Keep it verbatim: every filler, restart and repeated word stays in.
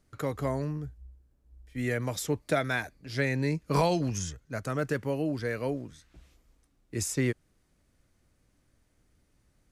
concombre, puis un morceau de tomate, gêné, rose. La tomate n'est pas rouge, elle est rose. Et c'est